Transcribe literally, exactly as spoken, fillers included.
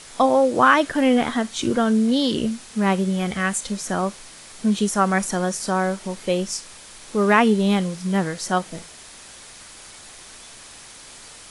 Oh, why couldn't it have chewed on me? Raggedy Ann asked herself when she saw Marcella's sorrowful face, for Raggedy Ann was never selfish.